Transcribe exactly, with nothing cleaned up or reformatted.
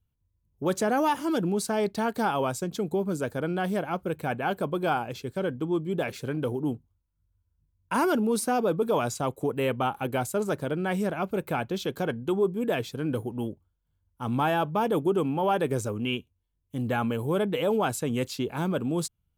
Wace rawa Ahmed Musa ya taka a wasan cin kofin zakaran nahiyar Afirka da aka buga a shekarar dubu biyu da ashirin da hudu? Ahmed Musa bai buga wasa ko ɗaya ba a gasar zakaran nahiyar Afirka ta shekarar dubu biyu da ashirin da hudu, amma ya ba da gudunmawa daga zaune, inda mai horar da ‘yan wasan ya ce Ahmed Musa